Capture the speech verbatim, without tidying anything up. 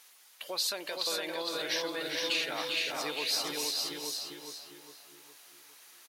trois cent quatre-vingt-onze chemin de Guichard, zéro six